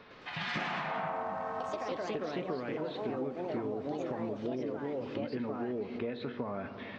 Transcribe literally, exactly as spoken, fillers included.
It separates the wood fuel from the war in a war gas fire.